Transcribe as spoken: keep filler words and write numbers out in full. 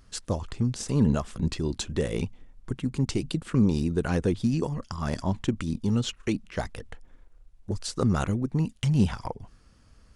thought him sane enough until today, but you can take it from me that either he or I ought to be in a straitjacket. What's the matter with me anyhow?"